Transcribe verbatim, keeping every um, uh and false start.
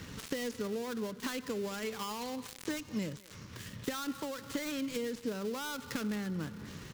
says the Lord will take away all sickness. John fourteen is the love commandment.